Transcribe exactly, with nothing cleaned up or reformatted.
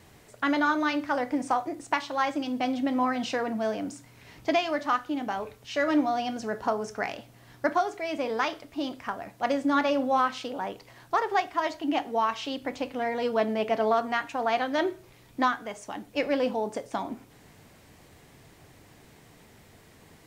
I'm an online color consultant specializing in Benjamin Moore and Sherwin-Williams. Today we're talking about Sherwin-Williams Repose Gray. Repose Gray is a light paint color, but is not a washy light. A lot of light colors can get washy, particularly when they get a lot of natural light on them. Not this one. It really holds its own.